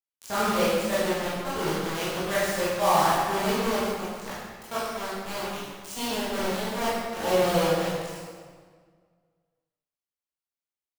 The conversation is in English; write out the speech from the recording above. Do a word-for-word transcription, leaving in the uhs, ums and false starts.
Some days better than my food when I progress so far, when I do it, but when I see it, when I